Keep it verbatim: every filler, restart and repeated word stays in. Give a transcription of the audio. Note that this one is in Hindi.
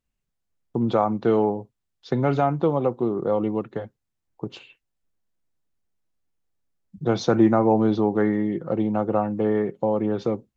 तुम जानते हो, सिंगर जानते हो मतलब कोई हॉलीवुड के कुछ? जैसे सेलिना गोमेज हो गई, अरीना ग्रांडे और ये सब।